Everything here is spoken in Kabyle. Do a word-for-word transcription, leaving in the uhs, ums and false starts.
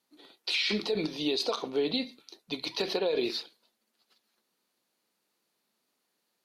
Tekcem tamedyazt taqbaylit deg tatrarit.